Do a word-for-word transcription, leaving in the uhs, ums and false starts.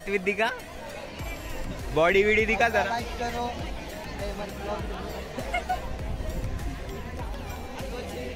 दिखा body VD दिखा जरा।